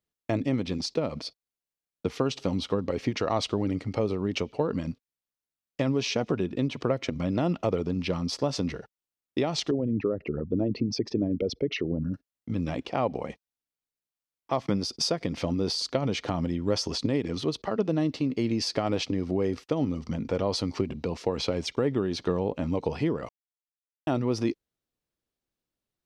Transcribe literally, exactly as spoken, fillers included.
and Imogen Stubbs, the first film scored by future Oscar-winning composer Rachel Portman, and was shepherded into production by none other than John Schlesinger, the Oscar-winning director of the nineteen sixty-nine Best Picture winner, Midnight Cowboy. Hoffman's second film, the Scottish comedy Restless Natives, was part of the nineteen eighties Scottish New Wave film movement that also included Bill Forsyth's Gregory's Girl and Local Hero, and was the